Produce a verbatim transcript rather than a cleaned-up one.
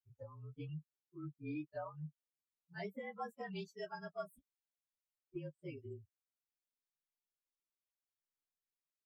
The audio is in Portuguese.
Então não tem porquê e tal, né? Mas é basicamente levar na paciência. Tem o segredo.